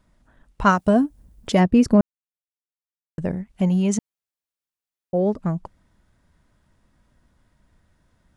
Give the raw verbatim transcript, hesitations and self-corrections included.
Papa, Jappy's going to and he is an old uncle.